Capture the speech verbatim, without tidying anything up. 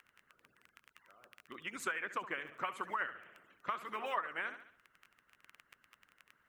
You can say it, it's okay. Comes from where? Comes from the Lord, amen?